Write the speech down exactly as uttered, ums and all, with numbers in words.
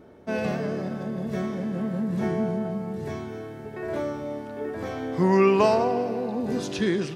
Who lost his